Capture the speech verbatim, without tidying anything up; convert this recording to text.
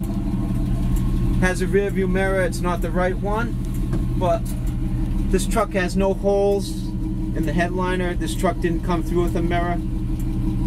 has a rear view mirror. It's not the right one, but this truck has no holes in the headliner. This truck didn't come through with a mirror.